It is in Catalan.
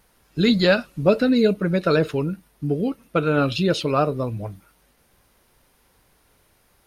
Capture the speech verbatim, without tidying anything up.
L'illa va tenir el primer telèfon mogut per energia solar del món.